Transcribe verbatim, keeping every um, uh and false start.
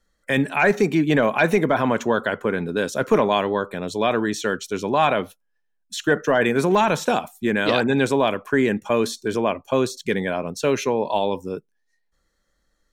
And I think, you know, I think about how much work I put into this. I put a lot of work in. There's a lot of research. There's a lot of script writing. There's a lot of stuff, you know, yeah. and then there's a lot of pre and post. There's a lot of posts, getting it out on social, all of the,